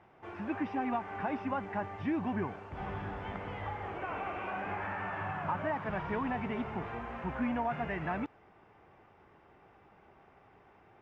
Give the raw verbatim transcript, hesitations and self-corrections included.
続く試合は開始わずかじゅうごびょう。鮮やかな背負い投げで一歩、得意の技で波